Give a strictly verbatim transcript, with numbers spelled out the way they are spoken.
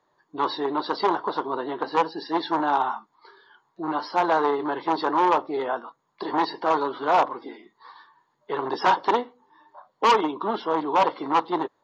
no se, no se hacían las cosas como tenían que hacerse. Se hizo una, una sala de emergencia nueva que a los tres meses estaba clausurada porque era un desastre. Hoy incluso hay lugares que no tienen